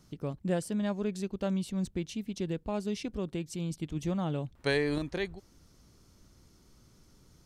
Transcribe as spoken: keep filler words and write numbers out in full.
De asemenea, vor executa misiuni specifice de pază și protecție instituțională. Pe întreg